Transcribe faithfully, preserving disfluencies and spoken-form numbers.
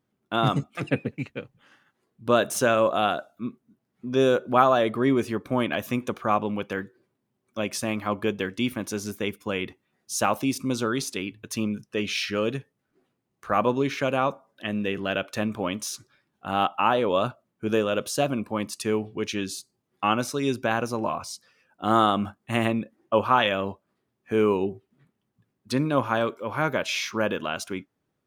Um, there you go. But so uh, the while I agree with your point, I think the problem with their like saying how good their defense is is they've played Southeast Missouri State, a team that they should probably shut out, and they let up ten points. Uh, Iowa, who they let up seven points to, which is honestly as bad as a loss. Um, and Ohio, who didn't Ohio Ohio got shredded last week